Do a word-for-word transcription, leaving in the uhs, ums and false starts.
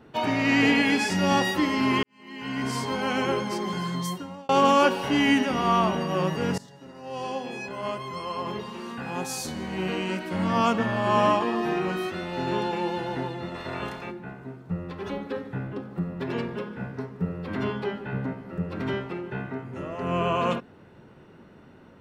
Τις αφήσεις στα χιλιάδες χρώματα, ας ήταν να βρεθώ.